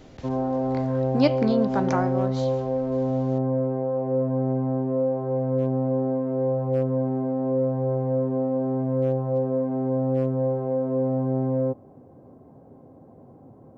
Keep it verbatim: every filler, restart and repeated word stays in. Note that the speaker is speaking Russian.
Нет, мне не понравилось.